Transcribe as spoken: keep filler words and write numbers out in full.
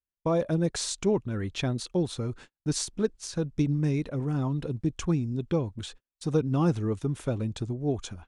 By an extraordinary chance also, the splits had been made around and between the dogs, so that neither of them fell into the water.